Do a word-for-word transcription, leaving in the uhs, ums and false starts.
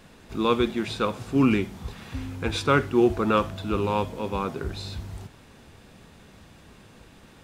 Love it yourself fully and start to open up to the love of others.